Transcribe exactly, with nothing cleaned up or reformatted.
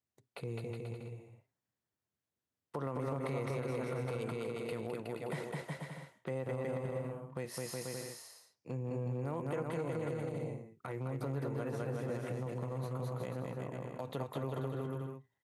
que por lo mismo que que pero pues pues no creo que hay un montón de lugares donde no conozco otro club